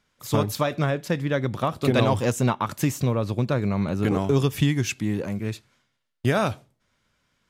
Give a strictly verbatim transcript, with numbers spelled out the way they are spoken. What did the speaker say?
zur zweiten Halbzeit wieder gebracht und genau. dann auch erst in der achtzigsten oder so runtergenommen. Also genau. irre viel gespielt eigentlich. Ja.